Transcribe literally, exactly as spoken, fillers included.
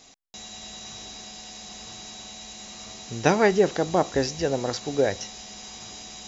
давай девка бабка с дедом распугать